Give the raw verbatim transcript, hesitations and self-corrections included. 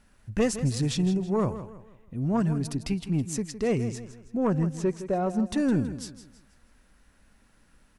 best musician in the world, and one who is to teach me in six days more than six thousand tunes.